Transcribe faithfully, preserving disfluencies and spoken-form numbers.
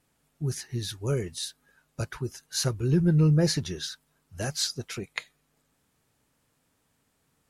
with his words, but with subliminal messages. That's the trick.